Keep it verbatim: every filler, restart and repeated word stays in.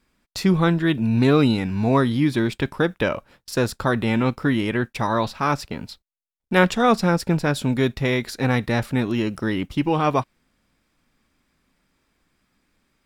two hundred million more users to crypto, says Cardano creator Charles Hoskinson. Now, Charles Hoskinson has some good takes, and I definitely agree. People have a